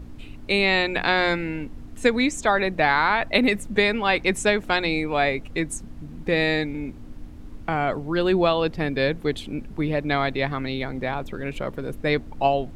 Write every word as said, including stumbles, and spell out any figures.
And um, so we started that, and it's been like, it's so funny. Like, it's been uh, really well attended, which we had no idea how many young dads were going to show up for this. They all